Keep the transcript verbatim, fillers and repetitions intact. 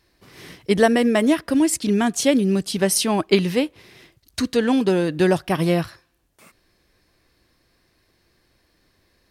Et de la même manière, comment est-ce qu'ils maintiennent une motivation élevée tout au long de, de leur carrière ?